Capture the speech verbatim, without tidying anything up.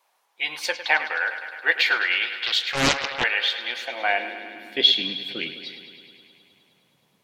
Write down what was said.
In September, Richery destroyed the British Newfoundland fishing fleet.